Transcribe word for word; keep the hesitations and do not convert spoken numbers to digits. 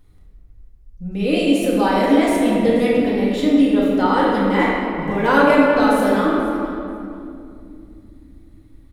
में इस wireless internet connection दी रफ्तार कन्नै बड़ा गै मुतासर आं।